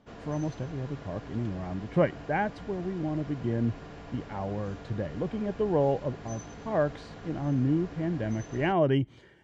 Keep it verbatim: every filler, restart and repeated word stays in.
for almost every other park in and around Detroit. That's where we want to begin the hour today, looking at the role of our parks in our new pandemic reality